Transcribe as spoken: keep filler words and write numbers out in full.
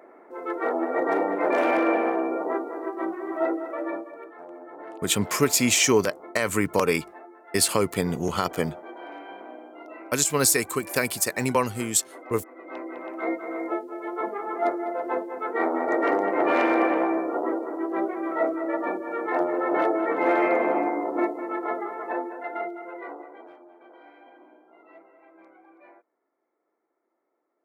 which I'm pretty sure that everybody is hoping will happen. I just want to say a quick thank you to anyone who's rev-